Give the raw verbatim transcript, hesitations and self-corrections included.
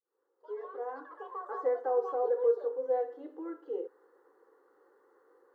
E é pra acertar o sal depois que eu puser aqui, por quê?